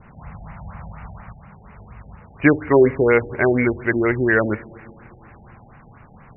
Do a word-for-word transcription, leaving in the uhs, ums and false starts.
Just going to end this video here on this